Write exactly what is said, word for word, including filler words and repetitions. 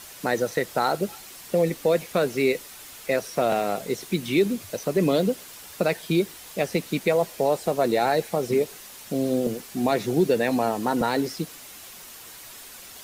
mais acertada. Então, ele pode fazer essa, esse pedido, essa demanda, para que essa equipe ela possa avaliar e fazer um, uma ajuda, né, uma, uma análise